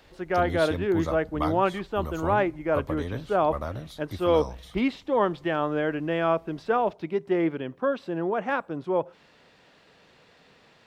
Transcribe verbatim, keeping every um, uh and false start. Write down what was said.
What's the guy got to do? He's like, when you want to do something right, you got to do it yourself. And so he storms down there to Naioth himself to get David in person. And what happens? Well,